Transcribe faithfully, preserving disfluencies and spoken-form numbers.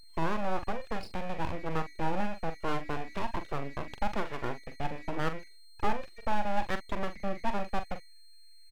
so nur unvollständige Informationen für Forschern Datenbank und Twitter herausgegeben zu haben und über die Optimismus vierundvierzig